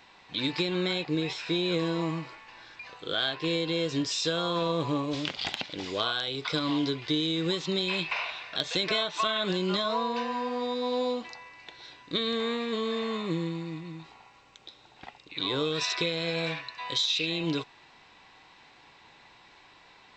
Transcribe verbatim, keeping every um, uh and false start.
You can make me feel like it isn't so, and why you come to be with me, I think I finally know. Mm-hmm. You're scared, ashamed of